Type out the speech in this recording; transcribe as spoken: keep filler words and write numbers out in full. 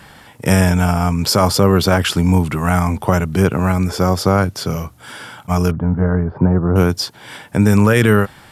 And um, South Suburbs actually moved around quite a bit around the South Side, so I lived in various neighborhoods. And then later,